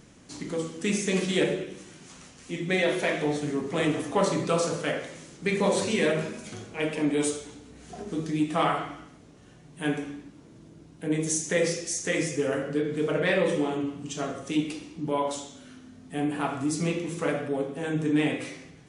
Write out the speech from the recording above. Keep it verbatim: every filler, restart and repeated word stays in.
Because this thing here, it may affect also your playing. Of course it does affect. Because here, I can just put the guitar and and it stays, stays there. The, the Barbados one, which are thick box and have this maple fretboard and the neck,